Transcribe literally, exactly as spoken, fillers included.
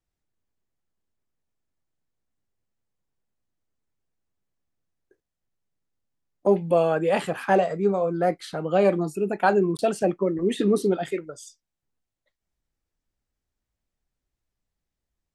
اوبا، دي اخر حلقه دي ما اقولكش هتغير نظرتك عن المسلسل كله، مش الموسم الاخير بس.